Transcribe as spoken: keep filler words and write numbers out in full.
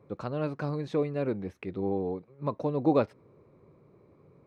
必ず花粉症になるんですけど、まあ、このごがつ